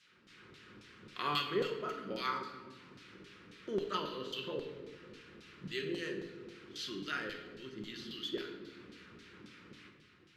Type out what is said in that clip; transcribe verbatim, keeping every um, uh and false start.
啊，没有办法悟道的时候，宁愿死在菩提树下。